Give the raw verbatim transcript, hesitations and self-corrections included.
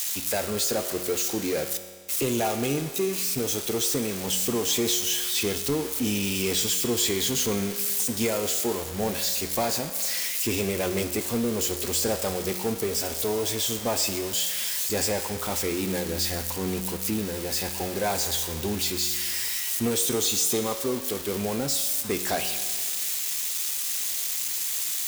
quitar nuestra propia oscuridad. En la mente nosotros tenemos procesos, ¿cierto? Y esos procesos son guiados por hormonas. ¿Qué pasa? Que generalmente cuando nosotros tratamos de compensar todos esos vacíos, ya sea con cafeína, ya sea con nicotina, ya sea con grasas, con dulces, nuestro sistema productor de hormonas decae.